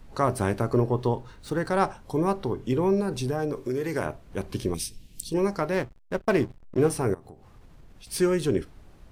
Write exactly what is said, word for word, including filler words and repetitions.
か在宅のこと、それからこの後いろんな時代のうねりがやってきます。その中でやっぱり皆さんがこう必要以上に